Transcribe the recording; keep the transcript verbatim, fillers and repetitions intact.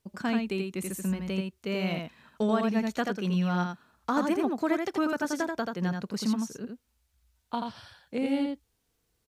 書いていって進めていって終わりが来た時にはあでもこれってこういう形だったって納得します？あ、えー、っ